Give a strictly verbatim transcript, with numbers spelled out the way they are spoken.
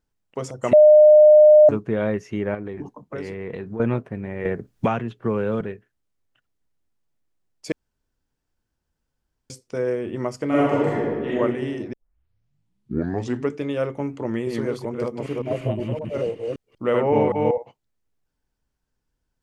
Pues acá, Lo te iba a decir, Alex, pues, eh, es bueno tener varios proveedores. sí, este, y más que nada porque igual y uno siempre tiene ya el compromiso y el contrato firmado con uno, pero luego